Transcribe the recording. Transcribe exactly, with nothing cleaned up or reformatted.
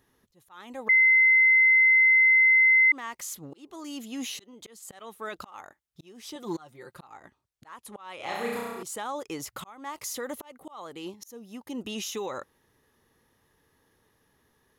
To find a Max, we believe you shouldn't just settle for a car. You should love your car. That's why every car we sell is CarMax certified quality, so you can be sure.